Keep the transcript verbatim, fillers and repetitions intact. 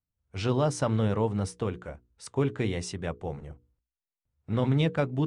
Жила со мной ровно столько, сколько я себя помню. Но мне как будто